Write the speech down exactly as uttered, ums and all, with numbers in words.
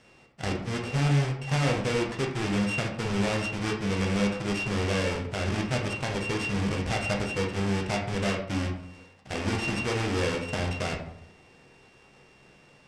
And you can tell very quickly when something wants to work in a more traditional way. Uh, we've had this conversation in past episodes when we were talking about the uh, Lucy's Really Rare soundtrack.